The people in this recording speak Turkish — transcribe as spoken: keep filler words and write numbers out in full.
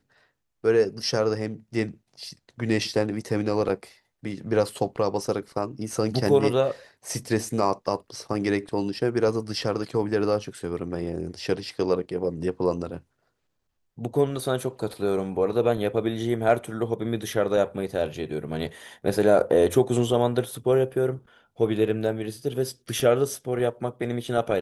Böyle dışarıda hem de güneşten vitamin alarak bir, biraz toprağa basarak falan insanın Bu kendi konuda stresini at, atması falan gerekli olduğunu düşünüyorum. Biraz da dışarıdaki hobileri daha çok seviyorum ben yani. Dışarı çıkılarak yapan, yapılanları. Bu konuda sana çok katılıyorum bu arada. Ben yapabileceğim her türlü hobimi dışarıda yapmayı tercih ediyorum. Hani mesela e, çok uzun zamandır spor yapıyorum. Hobilerimden birisidir ve dışarıda spor yapmak benim için apayrı